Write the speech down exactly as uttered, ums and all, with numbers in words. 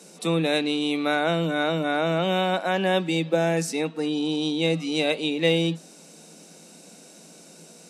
تقتلني ما أنا بباسط يدي إليك